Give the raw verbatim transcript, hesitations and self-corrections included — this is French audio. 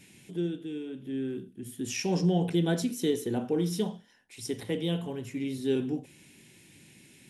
de, de- de- de ce changement climatique, c'est c'est la pollution. Tu sais très bien qu'on utilise beaucoup